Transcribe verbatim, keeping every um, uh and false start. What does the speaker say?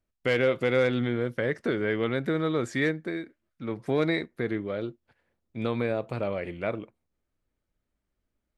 Pero, pero el mismo efecto, o sea, igualmente uno lo siente, lo pone, pero igual no me da para bailarlo.